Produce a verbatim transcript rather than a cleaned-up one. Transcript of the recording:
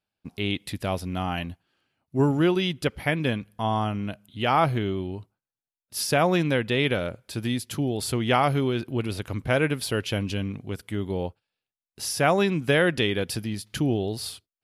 eight, two thousand nine, were really dependent on Yahoo selling their data to these tools. So Yahoo is, which was a competitive search engine with Google, selling their data to these tools